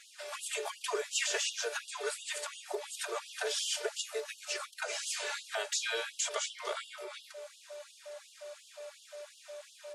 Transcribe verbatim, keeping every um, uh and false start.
Łódzkie Kultury cieszę się, że taki obraz idzie w tomiku łódzkim i też będzie jednak przychodka w życiu. Czy, przepraszam,